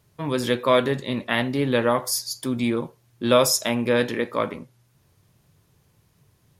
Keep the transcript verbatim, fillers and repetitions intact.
The album was recorded in Andy LaRocque's studio, Los Angered Recording.